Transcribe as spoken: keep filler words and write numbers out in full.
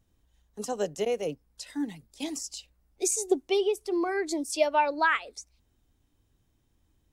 Until the day they turn against you. This is the biggest emergency of our lives.